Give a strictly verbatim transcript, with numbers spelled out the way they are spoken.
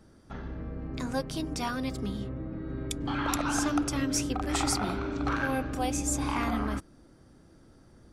looking down at me. Sometimes he pushes me or places a hand on my